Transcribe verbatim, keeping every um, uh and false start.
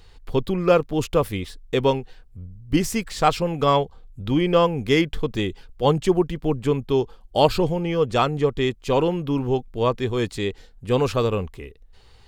ফতুল্লার post office এবং বিসিক-শাসনগাঁও দুই নং গেইট হতে পঞ্চবটী পর্যন্ত অসহনীয় যানজটে চরম দুর্ভোগ পোহাতে হয়েছে জনসাধারণকে